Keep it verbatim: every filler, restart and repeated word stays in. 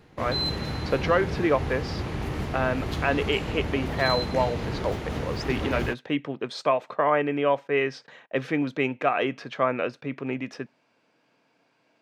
Right, so I drove to the office, um, and it hit me how wild this whole thing was. The, you know, there's people, there's staff crying in the office. Everything was being gutted to try and, as people needed to